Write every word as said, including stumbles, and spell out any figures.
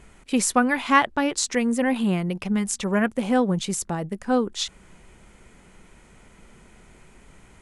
She swung her hat by its strings in her hand and commenced to run up the hill when she spied the coach.